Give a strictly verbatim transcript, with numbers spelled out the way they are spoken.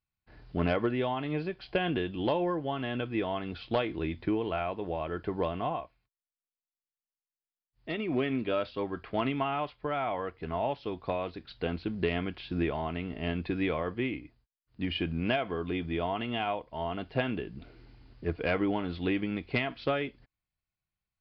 Whenever the awning is extended, lower one end of the awning slightly to allow the water to run off. Any wind gusts over twenty miles per hour can also cause extensive damage to the awning and to the R V. You should never leave the awning out unattended. If everyone is leaving the campsite,